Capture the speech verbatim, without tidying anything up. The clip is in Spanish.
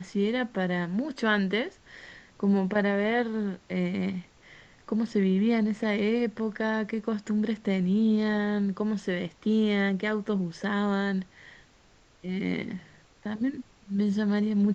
si era para mucho antes, como para ver eh, cómo se vivía en esa época, qué costumbres tenían, cómo se vestían, qué autos usaban. Eh, También me llamaría mucho